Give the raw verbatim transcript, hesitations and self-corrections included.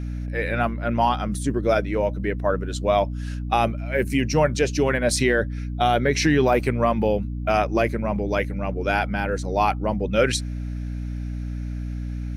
And I'm, I'm I'm super glad that you all could be a part of it as well. Um, if you're join, just joining us here, uh, make sure you like and rumble, uh, like and rumble, like and rumble. That matters a lot. Rumble notice.